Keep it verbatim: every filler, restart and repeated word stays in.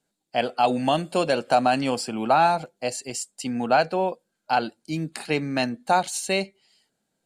El aumento del tamaño celular es estimulado al incrementarse